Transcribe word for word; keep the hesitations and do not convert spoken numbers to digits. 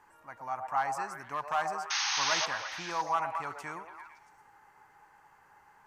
like a lot of prizes, the door prizes, were right there, P O one and P O two.